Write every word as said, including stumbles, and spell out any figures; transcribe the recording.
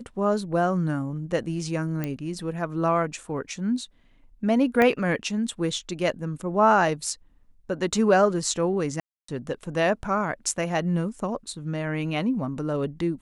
It was well known that these young ladies would have large fortunes. Many great merchants wished to get them for wives, but the two eldest always answered that for their parts they had no thoughts of marrying anyone below a duke.